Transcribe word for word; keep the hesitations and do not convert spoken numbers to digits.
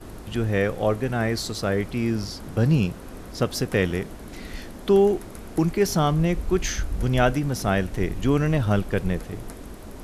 جو ہے organise societies بنی سب سے پہلے، تو ان کے سامنے کچھ بنیادی مسائل تھے جو انہوں نے حل کرنے تھے.